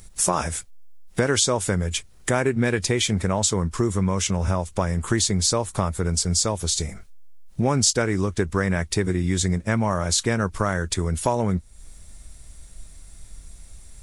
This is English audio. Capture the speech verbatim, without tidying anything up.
five. Better self-image. Guided meditation can also improve emotional health by increasing self-confidence and self-esteem. One study looked at brain activity using an M R I scanner prior to and following